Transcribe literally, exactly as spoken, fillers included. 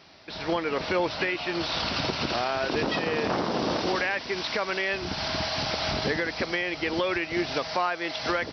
This is one of the fill stations. Uh, this is Port Atkins coming in. They're going to come in and get loaded using a five inch direct